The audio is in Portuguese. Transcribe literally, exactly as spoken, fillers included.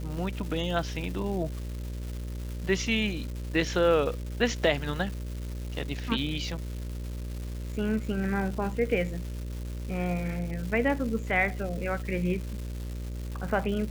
muito bem assim do desse dessa desse término, né? Que é difícil. Sim, sim, não, com certeza. É, vai dar tudo certo, eu acredito. Eu só tenho